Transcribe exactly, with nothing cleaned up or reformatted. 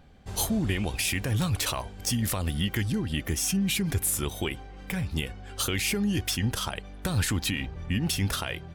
互联网时代浪潮激发了一个又一个新生的词汇、概念和商业平台，大数据、云平台、